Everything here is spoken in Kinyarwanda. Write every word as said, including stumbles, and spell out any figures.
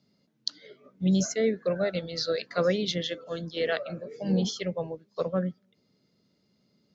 Minisiteri y'ibikorwa remezo ikaba yijeje kongera ingufu mu ishyirwa mu bikorwa